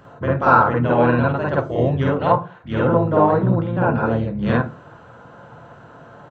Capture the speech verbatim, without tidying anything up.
เป็นป่าเป็นดอยนั้นมันก็จะโค้งเยอะเนาะเดี๋ยวลงดอยนู่นนี่นั่นอะไรอย่างเงี้ย